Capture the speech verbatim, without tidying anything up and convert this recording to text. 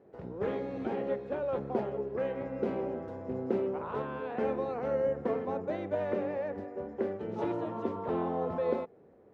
Ring, magic telephone, ring. I haven't heard from my baby. She said she called me.